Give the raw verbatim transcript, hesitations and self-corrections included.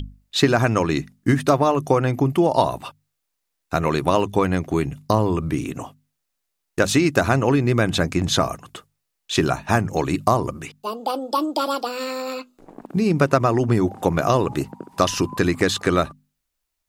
sillä hän oli yhtä valkoinen kuin tuo Aava. Hän oli valkoinen kuin albiino. Ja siitä hän oli nimensäkin saanut, sillä hän oli Albi. Niinpä tämä lumiukkomme Albi tassutteli keskellä